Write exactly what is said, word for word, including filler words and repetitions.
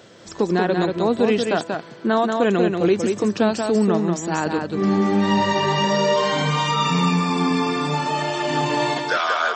Narodnog pozorišta na otvorenom policijskom času u Novom Sadu.